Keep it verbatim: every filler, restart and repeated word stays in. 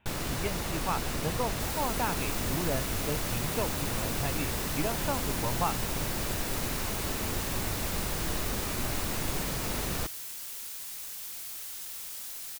体验计划能够扩大给族人跟民众一同来参与，也让少族文化。